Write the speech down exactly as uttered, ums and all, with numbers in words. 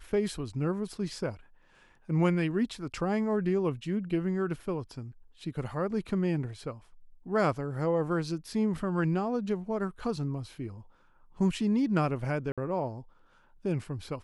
face was nervously set, and when they reached the trying ordeal of Jude giving her to Phillotson, she could hardly command herself. Rather, however, as it seemed from her knowledge of what her cousin must feel, whom she need not have had there at all, than from self